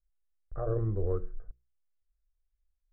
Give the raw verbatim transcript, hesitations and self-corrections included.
Armbrust